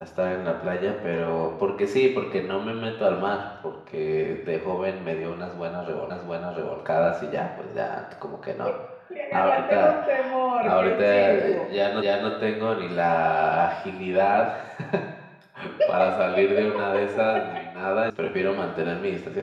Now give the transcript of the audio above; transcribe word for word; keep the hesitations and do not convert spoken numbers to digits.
a estar en la playa, pero porque sí, porque no me meto al mar, porque de joven me dio unas buenas, re- unas buenas revolcadas y ya, pues ya como que no. Le agarraste Ahorita, un temor, qué ahorita feo. ya no, ya no tengo ni la agilidad para salir de una de esas ni nada. Prefiero mantener mi distancia